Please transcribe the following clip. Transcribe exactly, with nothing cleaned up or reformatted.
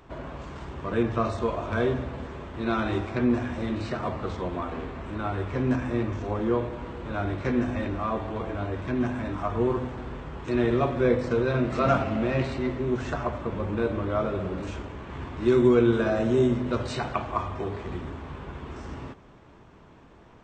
fariintaasoo ahayd inaanay ka naxayn shacabka Soomaaliyeed inaanay ka naxayn hooyo inaanay ka naxayn aabbo inaanay ka naxayn caruur inay la beegsadeen qarax meeshii uu shacabka badneed magaalada Muqdisho iyagoo laayay dad shacab ah oo kaliya